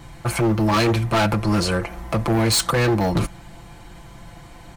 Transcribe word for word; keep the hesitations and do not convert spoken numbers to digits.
Often blinded by the blizzard, the boy scrambled